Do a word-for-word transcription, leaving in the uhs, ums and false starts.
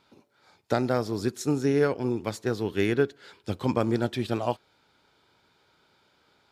dann da so sitzen sehe und was der so redet, da kommt bei mir natürlich dann auch